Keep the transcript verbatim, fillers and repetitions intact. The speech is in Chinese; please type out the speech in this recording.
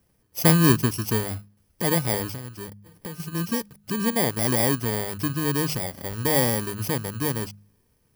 生日就是这样，大家好，我是安哲。但是今天今天呢，我们来聊一个最近有点小红的零售门店的